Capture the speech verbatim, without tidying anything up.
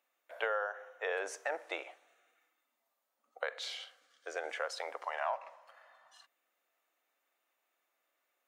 vector is empty, which is interesting to point out.